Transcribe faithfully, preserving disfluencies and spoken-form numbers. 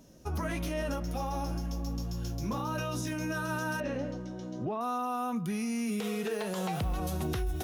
Breaking apart, models united, one beating heart.